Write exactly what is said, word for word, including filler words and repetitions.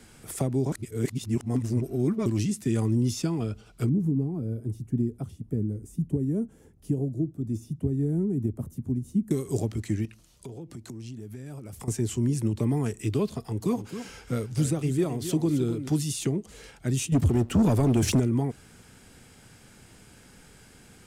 favorable logiste et en initiant euh, un mouvement euh, intitulé Archipel citoyen qui regroupe des citoyens et des partis politiques, euh, Europe Écologie, Europe Écologie Les Verts, la France Insoumise notamment et, et d'autres encore. Euh, vous arrivez en seconde, en seconde position à l'issue du premier tour avant de finalement